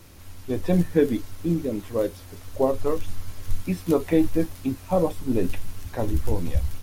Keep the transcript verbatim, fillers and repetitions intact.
The Teme-Heavy Indian Tribes headquarters is located in Havasu Lake, California.